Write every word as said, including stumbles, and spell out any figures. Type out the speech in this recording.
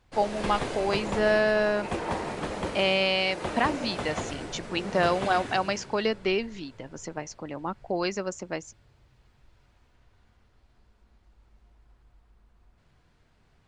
como uma coisa é, pra vida, assim. Tipo, então é, é uma escolha de vida. Você vai escolher uma coisa, você vai.